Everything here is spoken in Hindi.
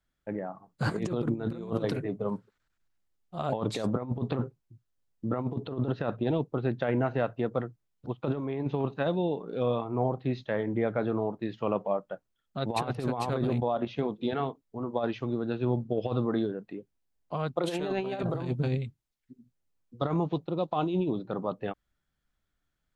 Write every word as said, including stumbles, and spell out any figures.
गया। एक जो और ब्र- नदी और आई ब्रह्मपुत्र। थी ब्रह्म। और क्या, अच्छा। ब्रह्मपुत्र। ब्रह्मपुत्र उधर से आती है ना, ऊपर से चाइना से आती है, पर उसका जो मेन सोर्स है वो नॉर्थ ईस्ट है, इंडिया का जो नॉर्थ ईस्ट वाला पार्ट है। अच्छा वहां से, अच्छा वहां अच्छा पे जो भाई। बारिशें होती है ना, उन बारिशों की वजह से वो बहुत बड़ी हो जाती है। पर कहीं ना अच्छा कहीं भाई यार, भाई ब्रह्म भाई। ब्रह्मपुत्र का पानी नहीं यूज कर पाते हम।